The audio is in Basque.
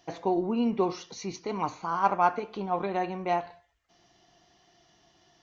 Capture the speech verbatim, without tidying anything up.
asko Windows sistema zahar batekin aurrera egin behar.